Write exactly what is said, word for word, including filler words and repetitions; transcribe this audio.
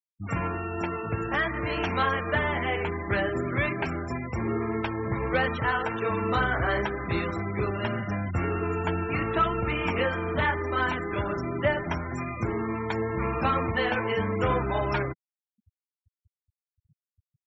Hand me my bag, Frederick. Stretch out your mind, feels good. Utopia's at my doorstep. Come, there is no more.